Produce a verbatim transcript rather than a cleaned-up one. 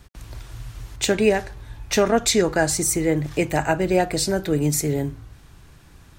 Txoriak txorrotxioka hasi ziren eta abereak esnatu egin ziren.